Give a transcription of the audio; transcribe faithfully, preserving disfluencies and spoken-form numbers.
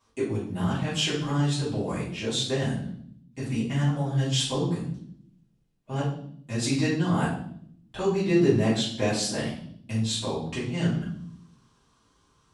It would not have surprised the boy just then if the animal had spoken. But as he did not, Toby did the next best thing and spoke to him.